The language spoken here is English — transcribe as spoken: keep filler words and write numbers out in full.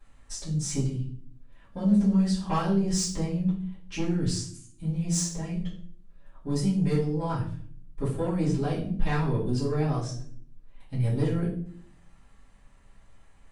Boston City, one of the most highly esteemed jurists in his state, was in middle life before his latent power was aroused, and illiterate